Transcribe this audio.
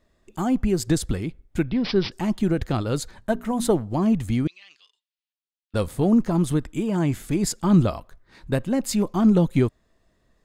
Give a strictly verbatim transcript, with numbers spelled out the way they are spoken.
I P S display produces accurate colors across a wide viewing angle. The phone comes with A I Face Unlock that lets you unlock your